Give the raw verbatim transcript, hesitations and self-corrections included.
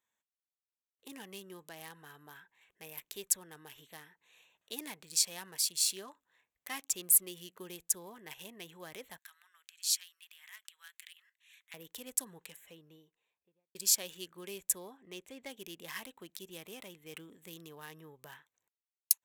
Ĩno nĩ nyũmba ya mama na yakĩtwo na mahiga. Ĩna ndirica ya macicio, curtains nĩ ihingũrĩtwo na hena ihũa rĩthaka mũno ndirica-inĩ rĩa rangi wa green na rĩkĩrĩtwo mũkebe-inĩ. Ndirica ihingũrĩtwo nĩ iteithagĩrĩria harĩ kũingĩria rĩera itheru thĩinĩ wa nyũmba.